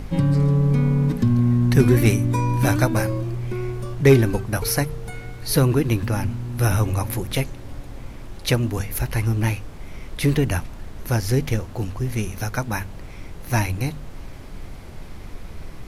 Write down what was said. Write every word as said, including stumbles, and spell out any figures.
Thưa quý vị và các bạn, đây là mục đọc sách do Nguyễn Đình Toàn và Hồng Ngọc phụ trách. Trong buổi phát thanh hôm nay, chúng tôi đọc và giới thiệu cùng quý vị và các bạn vài nét